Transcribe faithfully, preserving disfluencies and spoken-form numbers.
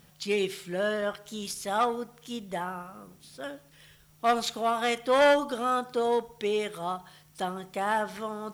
des fleurs qui sautent, qui dansent. On se croirait au grand opéra, tant qu'avant